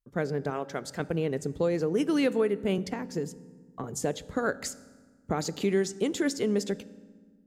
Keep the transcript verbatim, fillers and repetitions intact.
President Donald Trump's company and its employees illegally avoided paying taxes on such perks. Prosecutors' interest in Mister